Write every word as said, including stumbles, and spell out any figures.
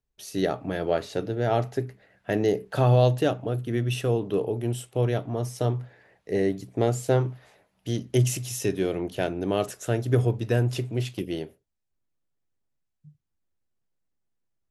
hepsi yapmaya başladı ve artık hani kahvaltı yapmak gibi bir şey oldu. O gün spor yapmazsam, e, gitmezsem bir eksik hissediyorum kendimi. Artık sanki bir hobiden çıkmış gibiyim.